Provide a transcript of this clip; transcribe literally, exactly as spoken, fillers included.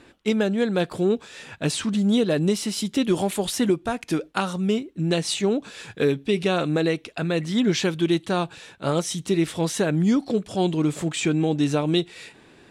Emmanuel Macron a souligné la nécessité de renforcer le pacte armée-nation. Euh, Pega Malek Hamadi, le chef de l'État, a incité les Français à mieux comprendre le fonctionnement des armées